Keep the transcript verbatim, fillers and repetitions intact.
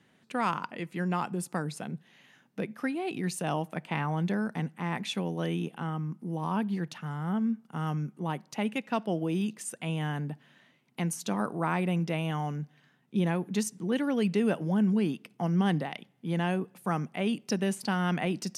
Try if you're not this person. But create yourself a calendar and actually um, log your time. Um, like take a couple weeks and and start writing down, you know, just literally do it one week on Monday, you know, from eight to this time, eight to